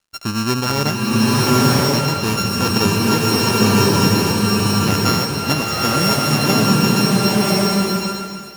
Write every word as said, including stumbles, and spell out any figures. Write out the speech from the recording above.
Estoy viviendo ahora.